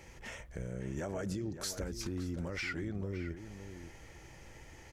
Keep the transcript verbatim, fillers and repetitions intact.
Я водил, кстати, и машину, и...